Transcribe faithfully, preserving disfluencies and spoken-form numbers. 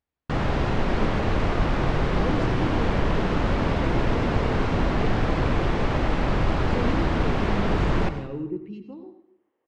Know the people?